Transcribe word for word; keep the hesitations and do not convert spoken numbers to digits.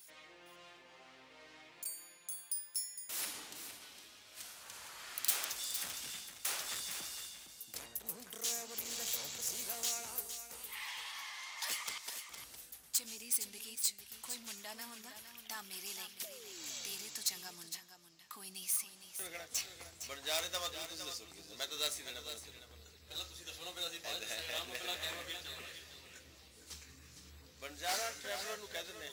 जे मेरी जिंदगी कोई मुंडा ना होंदा ता मेरे लिए तेरे तो चंगा मुंडा कोई नहीं सी बन जा रहे ता बात तुसी दसो मैं तो दस ही देना बस पहला तुसी दसो ना पहला सी बात नाम पहला कैमरा बिल बन जा रहा ट्रैवलर नु कह देने